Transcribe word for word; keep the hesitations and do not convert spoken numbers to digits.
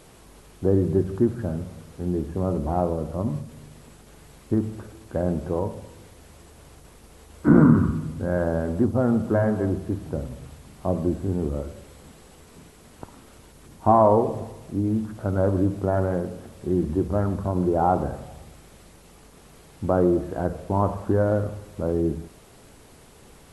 There is description in the Srimad Bhagavatam, fifth canto, uh, different planetary systems of this universe. How each and every planet is different from the other by its atmosphere, by its